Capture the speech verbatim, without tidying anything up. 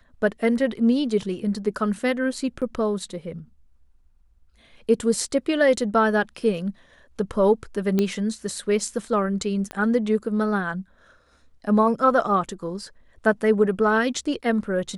but entered immediately into the confederacy proposed to him. It was stipulated by that king, the Pope, the Venetians, the Swiss, the Florentines, and the Duke of Milan, among other articles, that they would oblige the emperor to